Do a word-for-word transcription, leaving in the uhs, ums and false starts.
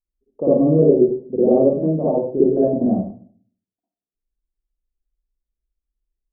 commemorate the development of Chirlina.